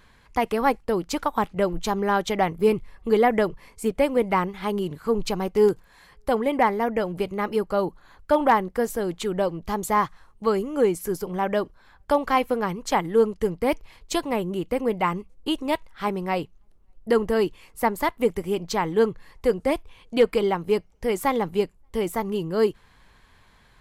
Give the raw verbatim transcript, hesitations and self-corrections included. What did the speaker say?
Tại kế hoạch tổ chức các hoạt động chăm lo cho đoàn viên, người lao động dịp Tết Nguyên đán hai nghìn không trăm hai mươi tư, Tổng Liên đoàn Lao động Việt Nam yêu cầu công đoàn cơ sở chủ động tham gia với người sử dụng lao động, công khai phương án trả lương thường Tết trước ngày nghỉ Tết Nguyên đán ít nhất hai mươi ngày. Đồng thời, giám sát việc thực hiện trả lương thường Tết, điều kiện làm việc, thời gian làm việc, thời gian nghỉ ngơi.